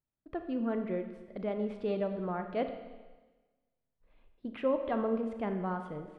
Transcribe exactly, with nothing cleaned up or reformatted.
With a few hundreds, then he stayed off the market. He groped among his canvases,